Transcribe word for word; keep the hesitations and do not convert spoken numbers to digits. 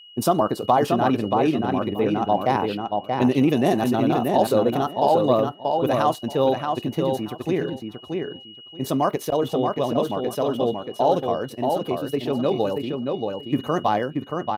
In some markets, a buyer should not even wait in the market if they are not all cash. And, and even then, that's not enough. Also, they cannot fall in love with a house until the contingencies are cleared. In some markets, sellers hold, well, in most markets, sellers hold all the cards, and in some cases, they show no loyalty to the current buyer, to the current buyer.